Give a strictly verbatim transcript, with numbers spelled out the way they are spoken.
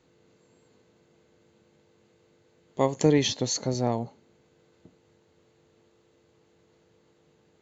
повтори что сказал